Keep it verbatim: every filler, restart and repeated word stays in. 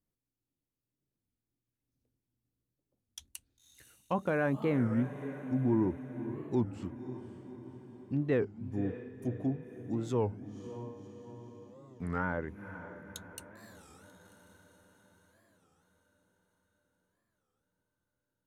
Ọkara nke nri ugboro otu nde bụ puku ụzọ narị.